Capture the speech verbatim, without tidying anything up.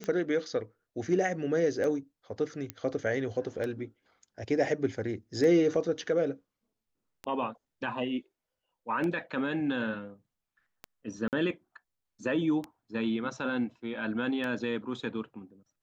الفريق بيخسر وفي لاعب مميز قوي خاطفني خاطف عيني وخاطف قلبي، اكيد احب الفريق زي فتره شيكابالا. طبعا ده حقيقي. وعندك كمان آه، الزمالك زيه زي مثلا في المانيا زي بروسيا دورتموند مثلا.